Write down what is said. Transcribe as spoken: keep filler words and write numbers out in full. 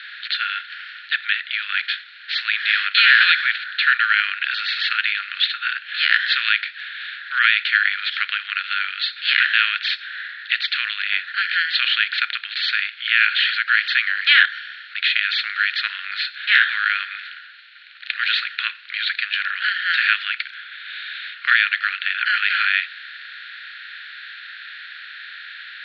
to admit you liked Celine Dion, but yeah. I feel like we've turned around as a society on most of that. Yeah. So, like, Mariah Carey was probably one of those, yeah. but now it's it's totally like, mm-hmm. socially acceptable to say, yeah, she's a great singer. Yeah. Like, she has some great songs. Yeah. Or, um, or just, like, pop music in general. Mm-hmm. To have, like, Ariana Grande, that mm-hmm. really high